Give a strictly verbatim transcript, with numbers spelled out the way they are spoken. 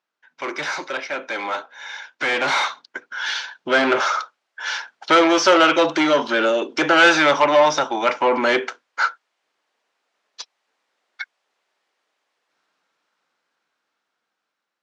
¿Por qué lo traje a tema? Pero, bueno, fue un gusto hablar contigo, pero ¿qué te parece si mejor vamos a jugar Fortnite?